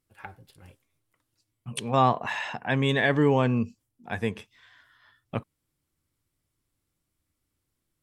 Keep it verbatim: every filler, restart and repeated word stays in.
happened tonight? Well, I mean, everyone, I think